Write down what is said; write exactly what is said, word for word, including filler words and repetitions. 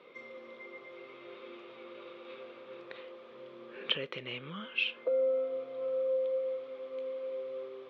Retenemos.